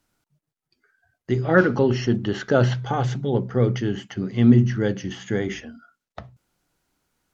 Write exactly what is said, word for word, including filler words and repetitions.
The article should discuss possible approaches to image registration.